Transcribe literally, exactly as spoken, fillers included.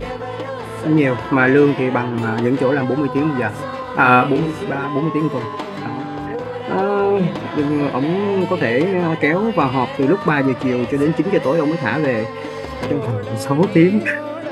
nhiều, mà lương thì bằng những chỗ làm bốn mươi tiếng một giờ, à, bốn mươi ba bốn mươi tiếng một tuần. À, ông có thể kéo vào họp từ lúc ba giờ chiều cho đến chín giờ tối ông mới thả về trong sáu tiếng.